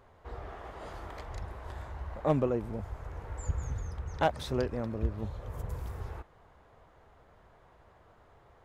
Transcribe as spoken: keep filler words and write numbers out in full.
Unbelievable. Absolutely unbelievable.